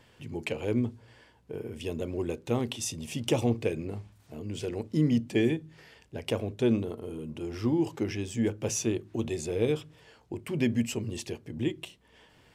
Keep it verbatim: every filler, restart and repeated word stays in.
du mot carême euh, vient d'un mot latin qui signifie quarantaine. Alors, nous allons imiter la quarantaine euh, de jours que Jésus a passé au désert au tout début de son ministère public.